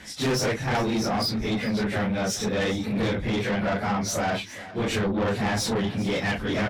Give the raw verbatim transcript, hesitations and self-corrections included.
just like how these awesome patrons are joining us today. You can go to patreon dot com slash butcher warcast where you can get every episode